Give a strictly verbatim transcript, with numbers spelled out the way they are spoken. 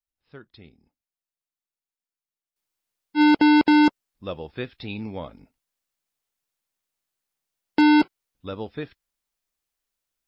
thirteen. Level fifteen one. Level fifteen.